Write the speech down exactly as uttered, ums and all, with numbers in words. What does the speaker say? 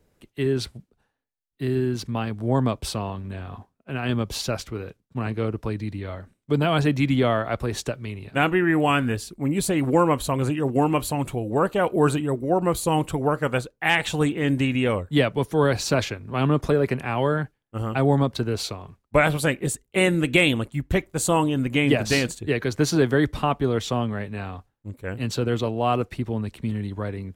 is is my warm-up song now, and I am obsessed with it when I go to play D D R. But now when I say D D R, I play Stepmania. Now let me rewind this. When you say warm-up song, is it your warm-up song to a workout, or is it your warm-up song to a workout that's actually in D D R? Yeah, but for a session. When I'm going to play like an hour, uh-huh. I warm up to this song. But that's what I'm saying. It's in the game. Like you pick the song in the game yes. to dance to. Yeah, because this is a very popular song right now. Okay. And so there's a lot of people in the community writing